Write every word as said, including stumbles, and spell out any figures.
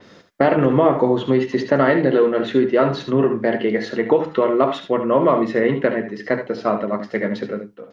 Pärnu maakohus mõistis täna ennelõunal süüdi Ants Nurnbergi, kes oli kohtu all lapsporno omamise ja internetis kättesaadavaks tegemise tõttu.